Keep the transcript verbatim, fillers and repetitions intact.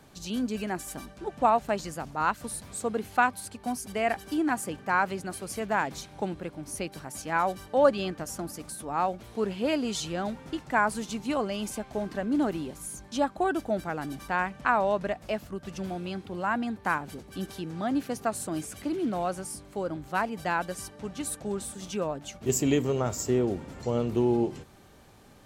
de indignação, no qual faz desabafos sobre fatos que considera inaceitáveis na sociedade, como preconceito racial, orientação sexual, por religião e casos de violência contra minorias. De acordo com o parlamentar, a obra é fruto de um momento lamentável, em que manifestações criminosas foram validadas por discursos de ódio. Esse livro nasceu quando